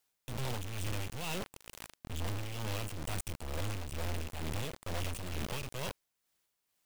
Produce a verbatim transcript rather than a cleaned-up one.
todos los días de habitual, pues han tenido un lugar fantástico, ¿verdad? En la ciudad de Alicante, por la zona del puerto.